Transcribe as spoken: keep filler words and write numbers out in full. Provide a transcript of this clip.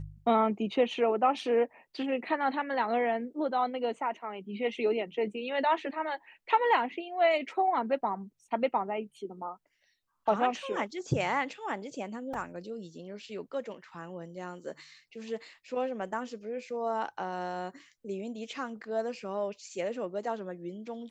嗯，的确是。我当时就是看到他们两个人落到那个下场，也的确是有点震惊。因为当时他们他们俩是因为春晚被绑才被绑在一起的吗？好像春晚之前，春晚之前他们两个就已经就是有各种传闻这样子，就是说什么当时不是说呃李云迪唱歌的时候写了首歌叫什么云中